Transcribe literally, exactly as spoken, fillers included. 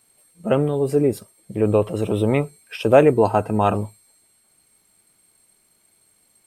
Бримнуло залізо, і Людота зрозумів, що далі благати марно.